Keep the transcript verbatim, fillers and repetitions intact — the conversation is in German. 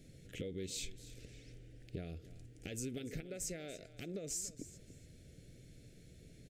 glaube ich. Ja, also man kann das ja anders